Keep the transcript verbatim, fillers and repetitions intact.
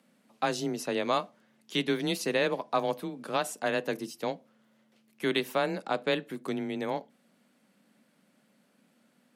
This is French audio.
Hajime Isayama, qui est devenu célèbre avant tout grâce à l'Attaque des Titans, que les fans appellent plus communément